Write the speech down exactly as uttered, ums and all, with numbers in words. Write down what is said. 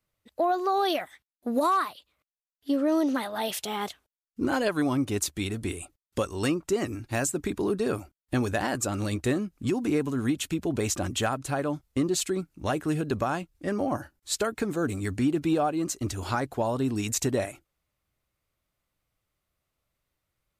or a lawyer. Why? You ruined my life, Dad. Not everyone gets B two B, but LinkedIn has the people who do. And with ads on LinkedIn, you'll be able to reach people based on job title, industry, likelihood to buy, and more. Start converting your B two B audience into high-quality leads today.